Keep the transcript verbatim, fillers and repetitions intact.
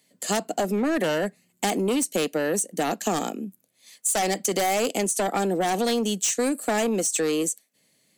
cup of murder at newspapers dot com. Sign up today and start unraveling the true crime mysteries